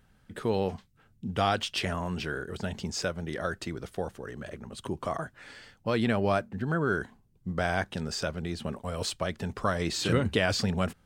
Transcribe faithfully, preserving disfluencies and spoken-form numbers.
Cool Dodge Challenger. It was nineteen seventy R T with a four forty Magnum. It was a cool car. Well, you know what? Do you remember back in the seventies when oil spiked in price sure. and gasoline went